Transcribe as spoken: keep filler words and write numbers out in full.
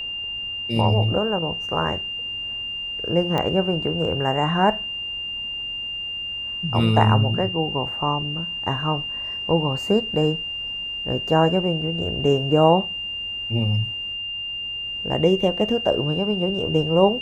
ừ. Mỗi một đứa là một slide. Liên hệ giáo viên chủ nhiệm là ra hết. Ông ừ. tạo một cái Google Form á. À không, Google Sheet đi, rồi cho giáo viên chủ nhiệm điền vô, ừ. là đi theo cái thứ tự mà giáo viên chủ nhiệm điền luôn.